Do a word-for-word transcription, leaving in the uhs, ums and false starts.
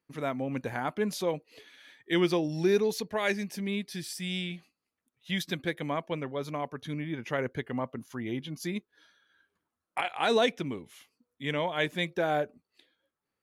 for that moment to happen. So it was a little surprising to me to see Houston pick him up when there was an opportunity to try to pick him up in free agency. I, I like the move. You know, I think that